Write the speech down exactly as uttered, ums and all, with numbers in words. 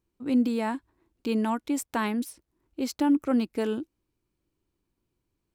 of India, the north east times, eastern chronicle,